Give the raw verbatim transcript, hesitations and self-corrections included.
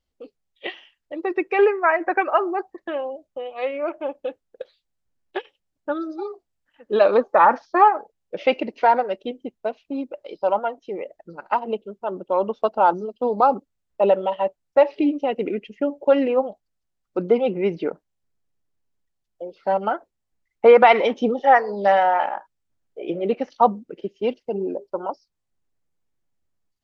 انت بتتكلم معايا، انت كان قصدك. ايوه. لا بس عارفة، فكرة فعلا انك انت تسافري بقى- طالما انت مع اهلك مثلا بتقعدوا فترة عايزين تشوفوا بعض، فلما هتسافري انت هتبقي بتشوفيهم كل يوم قدامك فيديو. انت فاهمة؟ هي بقى ان انت مثلا، آه، يعني ليك اصحاب كتير في ال- في مصر؟